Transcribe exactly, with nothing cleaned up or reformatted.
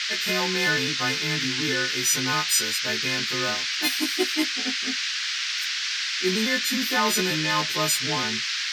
A Hail Mary by Andy Weir, a synopsis by Dan Farrell. In the year two thousand and now plus one,